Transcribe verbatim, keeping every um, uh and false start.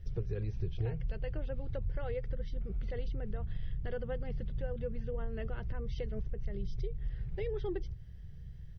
specjalistycznie. Tak, dlatego, że był to projekt, który się pisaliśmy do Narodowego Instytutu Audiowizualnego, a tam siedzą specjaliści, no i muszą być